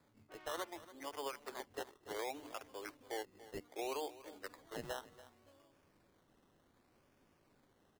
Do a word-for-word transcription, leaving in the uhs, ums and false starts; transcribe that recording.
Les habla Monseñor Roberto López León, arzobispo de Coro, en Venezuela.